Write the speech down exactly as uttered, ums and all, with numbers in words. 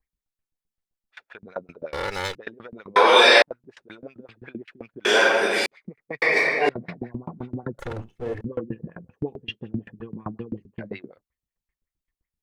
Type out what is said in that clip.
فنلندا أنا غالبًا لمّا باحب فنلندا فده اللي فهمته دلوقتي. أنا معاك في في حوار ده، ما سمعتش غير عن الدولة دي. أيوه.